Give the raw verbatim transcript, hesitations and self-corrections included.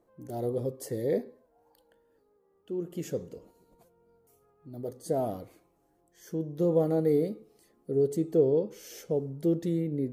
দারোগা হচ্ছে তুর্কি শব্দ। নাম্বার চার, শুদ্ধ বানানে রচিত শব্দটি